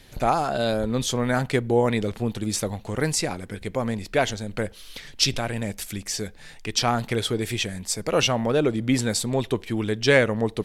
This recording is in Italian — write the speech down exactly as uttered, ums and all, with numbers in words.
Eh, non sono neanche buoni dal punto di vista concorrenziale, perché poi a me dispiace sempre citare Netflix che ha anche le sue deficienze, però c'ha un modello di business molto più leggero, molto